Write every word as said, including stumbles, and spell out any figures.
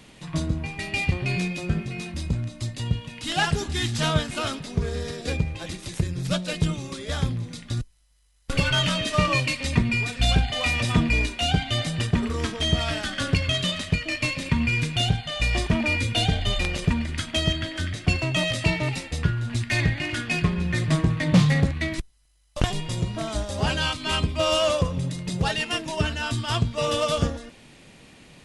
Kila kukicha wenzangu we, hadithi zenu zote juu yangu. Wana mambo, walimwengu wana mambo, roho mbaya. Wana mambo, walimwengu wana mambo.